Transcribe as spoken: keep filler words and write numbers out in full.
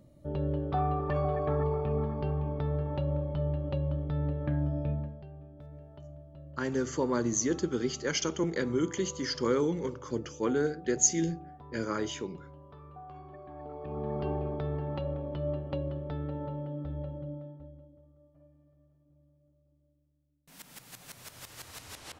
Eine formalisierte Berichterstattung ermöglicht die Steuerung und Kontrolle der Zielerreichung.